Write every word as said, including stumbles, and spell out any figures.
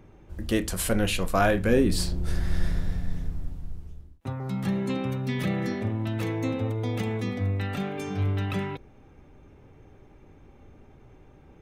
get to finish of A Bs.